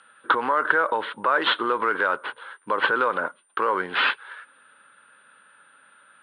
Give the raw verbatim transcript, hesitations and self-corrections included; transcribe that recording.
Comarca of Baix Llobregat, Barcelona, province.